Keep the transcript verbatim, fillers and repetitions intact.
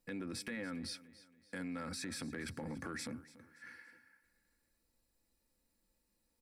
into the stands and uh, see some baseball in person.